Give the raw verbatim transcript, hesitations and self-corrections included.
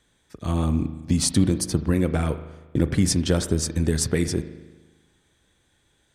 um, these students to bring about, you know, peace and justice in their spaces.